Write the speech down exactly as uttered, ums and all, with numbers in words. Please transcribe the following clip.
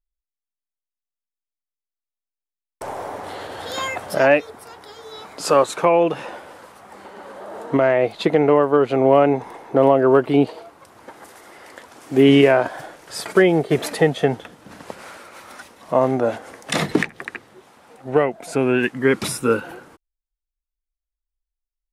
Alright, so it's called my chicken door version one, no longer working. The uh, spring keeps tension on the rope so that it grips the